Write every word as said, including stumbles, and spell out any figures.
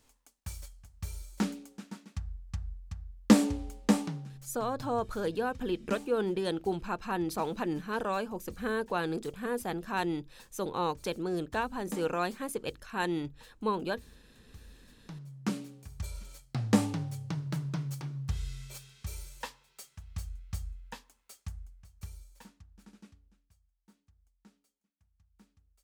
สอท.เผยยอดผลิตรถยนต์เดือนกุมภาพันธ์ สองพันห้าร้อยหกสิบห้า กว่า หนึ่งจุดห้า แสนคันส่งออก เจ็ดหมื่นเก้าพันสี่ร้อยห้าสิบเอ็ด คันมองยอด